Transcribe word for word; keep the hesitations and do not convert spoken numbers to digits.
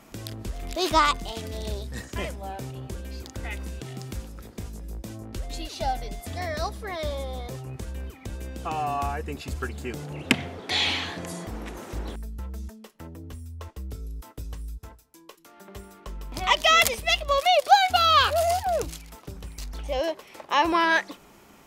We got Amy. I love Amy. She cracks me up. She Sheldon's girlfriend. Aw, uh, I think she's pretty cute. I got Despicable Me Blind Box! So I want